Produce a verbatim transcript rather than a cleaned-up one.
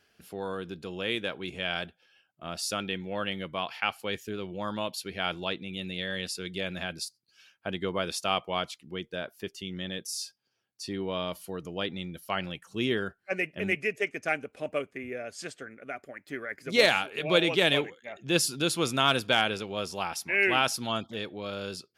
for the delay that we had uh, Sunday morning. About halfway through the warm-ups, we had lightning in the area. So again, they had to had to go by the stopwatch, wait that fifteen minutes to uh, for the lightning to finally clear. And they and, and they did take the time to pump out the uh, cistern at that point too, right? It yeah, was, well, but again, it, yeah. this this was not as bad as it was last month. Dude. Last month it was